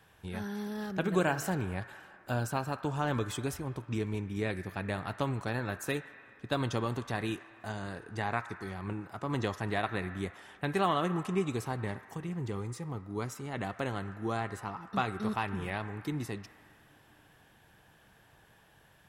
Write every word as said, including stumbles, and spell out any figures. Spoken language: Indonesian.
Ya. Ah, tapi gue rasa nih ya, uh, salah satu hal yang bagus juga sih untuk diamin dia gitu kadang, atau mungkin let's say kita mencoba untuk cari uh, jarak gitu ya, men, apa menjauhkan jarak dari dia. Nanti lama-lama mungkin dia juga sadar, kok dia menjauhin sih sama gue sih, ada apa dengan gue, ada salah apa gitu kan ya, mungkin bisa